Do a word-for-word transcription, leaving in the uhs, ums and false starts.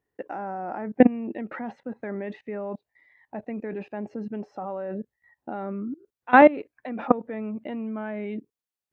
Uh, I've been impressed with their midfield. I think their defense has been solid. Um, I am hoping in my